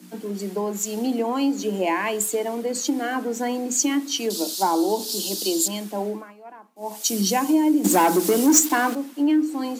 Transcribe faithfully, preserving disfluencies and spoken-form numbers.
duzentos e doze milhões de reais serão destinados à iniciativa, valor que representa o maior aporte já realizado pelo Estado em ações